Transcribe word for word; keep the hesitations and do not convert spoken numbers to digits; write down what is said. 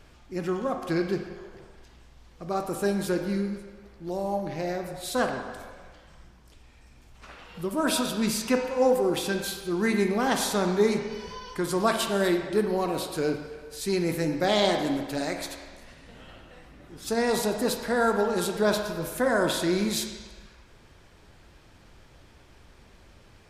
interrupted about the things that you long have settled. The verses we skipped over since the reading last Sunday, because the lectionary didn't want us to see anything bad in the text, says that this parable is addressed to the Pharisees